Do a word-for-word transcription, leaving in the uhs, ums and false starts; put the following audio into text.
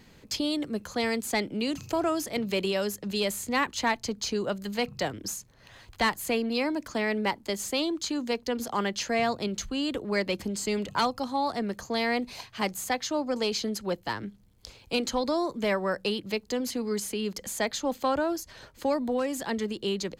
Teen McLaren sent nude photos and videos via Snapchat to two of the victims. That same year, McLaren met the same two victims on a trail in Tweed where they consumed alcohol and McLaren had sexual relations with them. In total, there were eight victims who received sexual photos, four boys under the age of